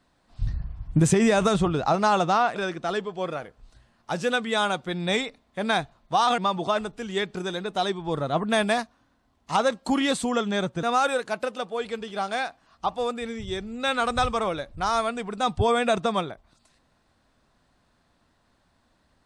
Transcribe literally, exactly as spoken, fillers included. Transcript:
இந்த செய்தி அதான் சொல்லுது. அதனால தான் இதுக்கு தலைப்பு போடுறாரு, அஜ்னபியான பெண்ணை என்ன வாகன முகாணத்தில் ஏற்றுதல் என்று தலைப்பு போடுறாரு. அப்படின்னா என்ன, அதற்குரிய சூழல் நேரத்தில் இந்த மாதிரி ஒரு கட்டத்தில் போய் கண்டிக்கிறாங்க. அப்போ வந்து என்ன நடந்தாலும் பரவாயில்ல, நான் வந்து இப்படி தான் போவேன்னு அர்த்தம் அல்ல.